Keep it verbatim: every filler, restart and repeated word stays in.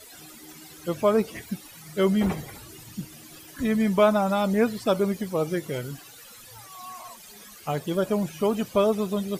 Eu falei que eu me, ia me embananar mesmo sabendo o que fazer, cara. Aqui vai ter um show de puzzles onde você